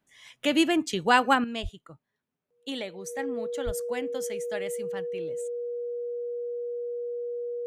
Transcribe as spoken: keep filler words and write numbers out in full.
que vive en Chihuahua, México, y le gustan mucho los cuentos e historias infantiles.